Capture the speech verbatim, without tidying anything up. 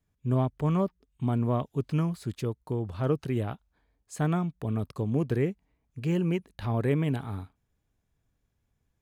ᱱᱚᱣᱟ ᱯᱚᱱᱚᱛ ᱢᱟᱱᱣᱟ ᱩᱛᱱᱟᱹᱣ ᱥᱩᱪᱚᱠ ᱠᱚ ᱵᱷᱟᱨᱚᱛ ᱨᱮᱭᱟᱜ ᱥᱟᱱᱟᱢ ᱯᱚᱱᱚᱛ ᱠᱚ ᱢᱩᱫᱽᱨᱮ ᱜᱮᱞ ᱢᱤᱫ ᱴᱷᱟᱣ ᱨᱮ ᱢᱮᱱᱟᱜᱼᱟ ᱾